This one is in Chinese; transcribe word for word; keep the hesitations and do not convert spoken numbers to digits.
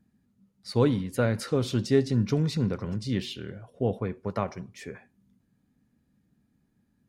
所以在测试接近中性的溶剂时，或会不大准确。